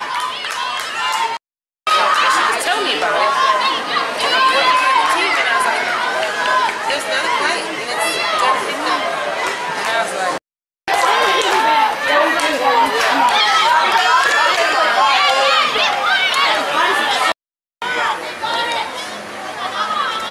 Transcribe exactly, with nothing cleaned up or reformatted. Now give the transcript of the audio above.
Just tell me about it. And I'm looking at the T V and I was like, there's another plane. And it's got to pick up. And I was like,